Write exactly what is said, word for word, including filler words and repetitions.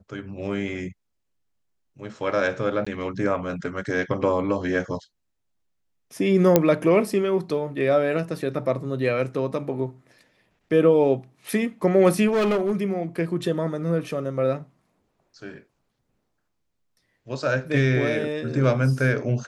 Estoy muy, muy fuera de esto del anime últimamente. Me quedé con los, los viejos. Sí, no, Black Clover sí me gustó. Llegué a ver hasta cierta parte, no llegué a ver todo tampoco. Pero sí, como decís vos, lo último que escuché más o menos del shonen, ¿verdad? Sí. Vos sabés que Después, últimamente un